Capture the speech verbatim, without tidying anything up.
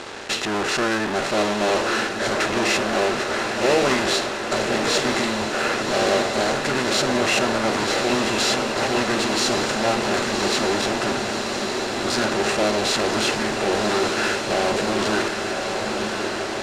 to refer my father-in-law to a tradition of always, I think, speaking, uh, uh, giving a similar sermon of his Holy Virgin Son Commandment. I think that's always a good example to follow. So this week we'll hear uh, from